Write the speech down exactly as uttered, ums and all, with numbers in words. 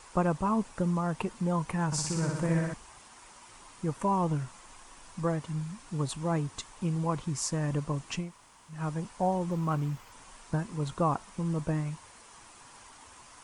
But about the Market Milcaster affair, your father, Breton, was right in what he said about Chamberlain having all the money that was got from the bank.